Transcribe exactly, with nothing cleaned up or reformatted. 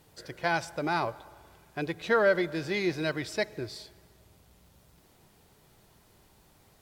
to cast them out and to cure every disease and every sickness.